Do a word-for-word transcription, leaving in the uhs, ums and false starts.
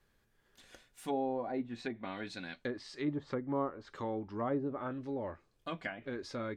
For Age of Sigmar, isn't it? It's Age of Sigmar. It's called Rise of Anvilor. Okay. It's a